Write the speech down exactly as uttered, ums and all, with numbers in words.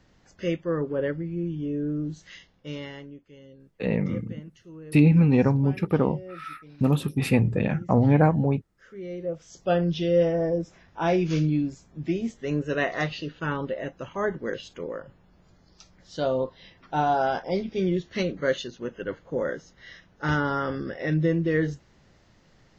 paper or whatever you use, and you can dip Em, into it sí with disminuyeron mucho, pero sponges. You can no lo use suficiente ya. these Aún era muy... creative sponges. I even use these things that I actually found at the hardware store. So, uh, and you can use paintbrushes with it, of course. Um, and then there's